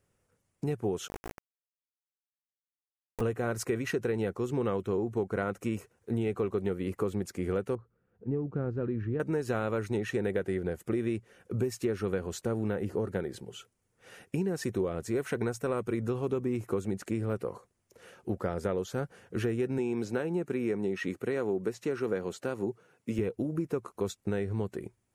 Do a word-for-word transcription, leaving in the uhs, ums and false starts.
nepôsob. Lekárske vyšetrenia kozmonautov po krátkych niekoľkodňových kozmických letoch neukázali žiadne závažnejšie negatívne vplyvy bezťažového stavu na ich organizmus. Iná situácia však nastala pri dlhodobých kozmických letoch. Ukázalo sa, že jedným z najnepríjemnejších prejavov bezťažového stavu je úbytok kostnej hmoty.